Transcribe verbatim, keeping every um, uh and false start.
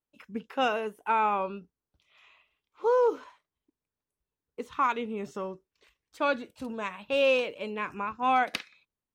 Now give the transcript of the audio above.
because um, whew, it's hot in here, so charge it to my head and not my heart.